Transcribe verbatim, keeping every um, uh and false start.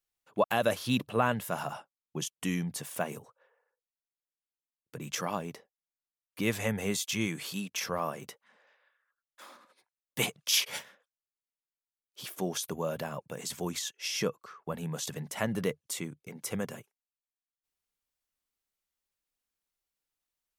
Whatever he'd planned for her was doomed to fail. But he tried. Give him his due, he tried. Bitch! He forced the word out, but his voice shook when he must have intended it to intimidate.